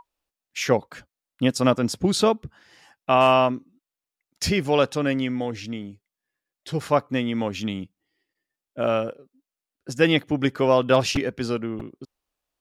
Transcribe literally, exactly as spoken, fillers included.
šok. Něco na ten způsob. A ty vole, to není možný. To fakt není možný. Uh, Zdeněk publikoval další epizodu